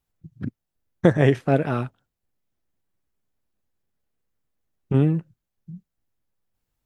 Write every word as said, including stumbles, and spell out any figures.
هيفرقع. مم.